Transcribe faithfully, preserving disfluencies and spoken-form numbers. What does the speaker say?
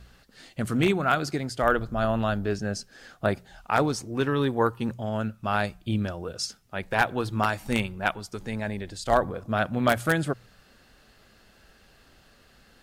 And for me, when I was getting started with my online business, like I was literally working on my email list. Like that was my thing. That was the thing I needed to start with. My, when my friends were